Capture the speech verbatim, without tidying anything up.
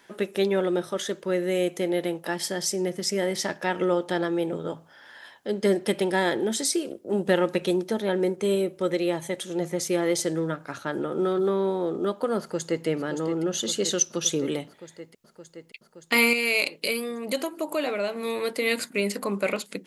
Pequeño a lo mejor se puede tener en casa sin necesidad de sacarlo tan a menudo. De que tenga, no sé si un perro pequeñito realmente podría hacer sus necesidades en una caja. No, no, no, no conozco este tema. No, no sé si eso es posible. Eh, en- yo tampoco, la verdad, no, no he tenido experiencia con perros